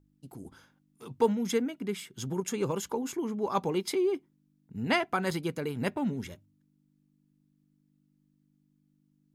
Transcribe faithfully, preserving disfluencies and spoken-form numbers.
Pomůže mi, když zburcuji horskou službu a policii? Ne, pane řediteli, nepomůže.